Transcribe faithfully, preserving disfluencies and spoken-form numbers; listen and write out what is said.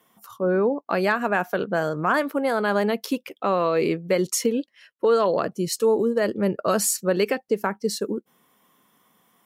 prøve, og jeg har i hvert fald været meget imponeret, når jeg har været inde og kigge og øh, valgt til, både over de store udvalg, men også hvor lækkert det faktisk så ud.